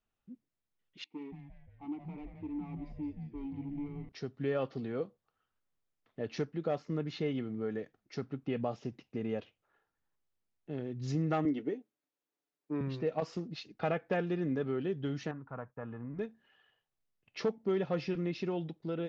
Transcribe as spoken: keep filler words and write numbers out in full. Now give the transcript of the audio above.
İşte ana karakterin abisi öldürülüyor, çöplüğe atılıyor. Ya çöplük aslında bir şey gibi böyle çöplük diye bahsettikleri yer. Ee, zindan gibi. Hmm. İşte asıl işte karakterlerin de böyle dövüşen karakterlerin de çok böyle haşır neşir oldukları